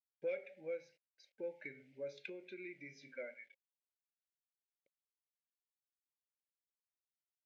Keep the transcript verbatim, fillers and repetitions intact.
What was spoken was totally disregarded.